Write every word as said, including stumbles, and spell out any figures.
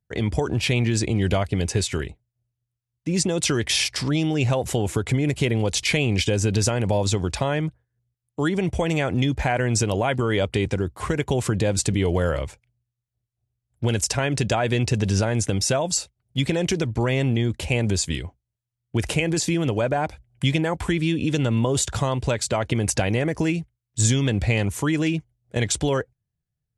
important changes in your document's history. These notes are extremely helpful for communicating what's changed as the design evolves over time, or even pointing out new patterns in a library update that are critical for devs to be aware of. When it's time to dive into the designs themselves, you can enter the brand new Canvas view. With Canvas View in the web app, you can now preview even the most complex documents dynamically, zoom and pan freely, and explore